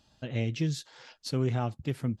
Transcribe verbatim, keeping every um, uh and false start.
ages. So we have different